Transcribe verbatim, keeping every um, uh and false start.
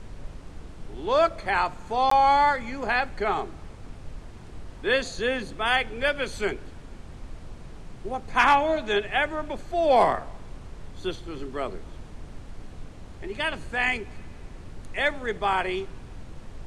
Look how far you have come. This is magnificent. More power than ever before, sisters and brothers. And you got to thank everybody